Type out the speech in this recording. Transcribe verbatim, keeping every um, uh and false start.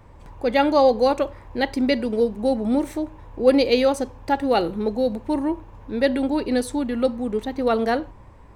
ko janngowo goto natti beddu goobu murfu woni e yoosa tatiwal mo goobu purru beddu ngu ina suudi lobbudu tatiwal ngal